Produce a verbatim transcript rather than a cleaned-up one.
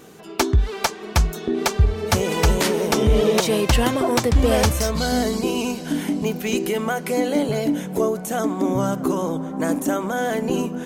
J Drama on the beat. Natamani nipige makelele kwa utamu wako, natamani